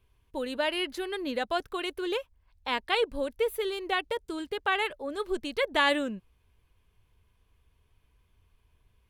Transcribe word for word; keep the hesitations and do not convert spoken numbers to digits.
পরিবারের জন্য নিরাপদ করে তুলে একাই ভর্তি সিলিণ্ডারটা তুলতে পারার অনুভূতিটা দারুণ।